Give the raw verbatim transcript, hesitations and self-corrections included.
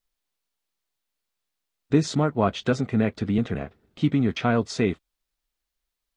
This smartwatch doesn't connect to the internet, keeping your child safe.